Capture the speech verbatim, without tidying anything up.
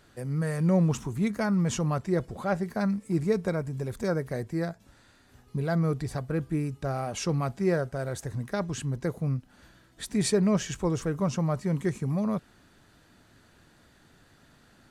με νόμους που βγήκαν, με σωματεία που χάθηκαν, ιδιαίτερα την τελευταία δεκαετία. Μιλάμε ότι θα πρέπει τα σωματεία, τα αεραστεχνικά που συμμετέχουν στις ενώσεις ποδοσφαιρικών σωματείων και όχι μόνο,